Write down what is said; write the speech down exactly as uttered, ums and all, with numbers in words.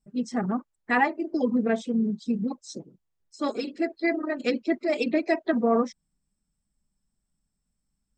বিছানো, তারাই কিন্তু অভিবাসনমুখী হচ্ছে। তো এই ক্ষেত্রে মানে এই ক্ষেত্রে এটাই তো একটা বড়